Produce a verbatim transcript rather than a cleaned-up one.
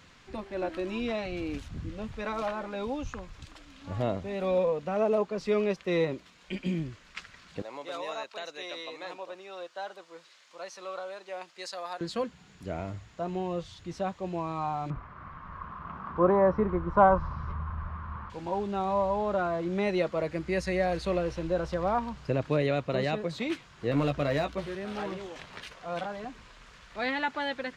Que la tenía y, y no esperaba darle uso. Ajá. Pero dada la ocasión este que hemos venido ahora, de tarde pues, de campamento. Hemos venido de tarde, pues por ahí se logra ver, ya empieza a bajar el sol. Ya. Estamos quizás como a, podría decir que quizás como una hora y media para que empiece ya el sol a descender hacia abajo. ¿Se la puede llevar para Entonces, allá pues? Sí. Llevémosla para allá pues. Queremos agarrar ya. Oye, se la puede prestar.